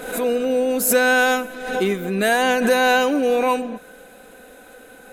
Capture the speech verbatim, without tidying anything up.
موسى إذ ناداه ربه